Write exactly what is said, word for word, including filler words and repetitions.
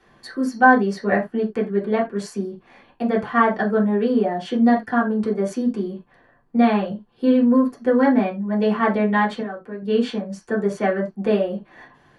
whose bodies were afflicted with leprosy, and that had a gonorrhea, should not come into the city. Nay, he removed the women when they had their natural purgations till the seventh day.